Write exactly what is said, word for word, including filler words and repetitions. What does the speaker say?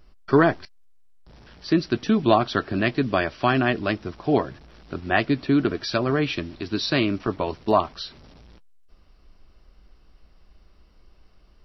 Correct. Since the two blocks are connected by a finite length of cord, the magnitude of acceleration is the same for both blocks.